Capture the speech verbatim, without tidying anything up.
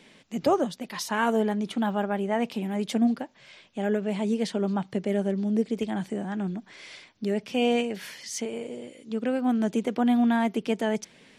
de todos, de Casado, le han dicho unas barbaridades que yo no he dicho nunca, y ahora los ves allí que son los más peperos del mundo y critican a Ciudadanos, ¿no? Yo es que, se, yo creo que cuando a ti te ponen una etiqueta de